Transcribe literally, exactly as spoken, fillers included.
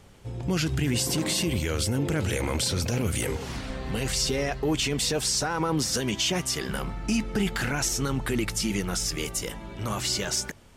может привести к серьезным проблемам со здоровьем. Мы все учимся в самом замечательном и прекрасном коллективе на свете. Но все остальные...